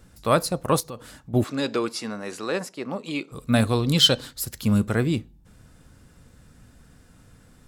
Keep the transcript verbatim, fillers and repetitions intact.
ситуація, просто був недооцінений Зеленський, ну і найголовніше, все-таки ми праві.